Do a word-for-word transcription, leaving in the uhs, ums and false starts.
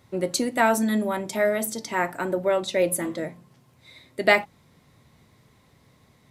the two thousand one terrorist attack on the World Trade Center. The back